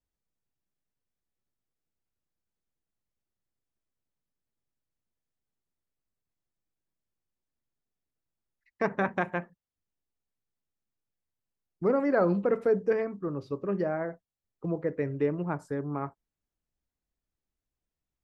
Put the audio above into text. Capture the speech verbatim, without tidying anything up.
Bueno, mira, un perfecto ejemplo, nosotros ya como que tendemos a ser más